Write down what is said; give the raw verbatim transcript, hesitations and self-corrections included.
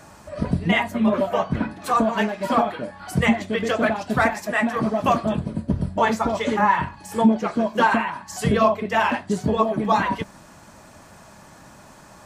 Nasty motherfucker, talking like a trucker. Snatch bitch up at your track, smack her motherfucker. Boys talk shit high, smoke drop and die, so y'all can die. Just walking by.